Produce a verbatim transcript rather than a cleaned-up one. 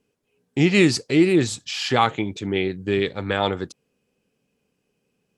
It is, it is shocking to me the amount of it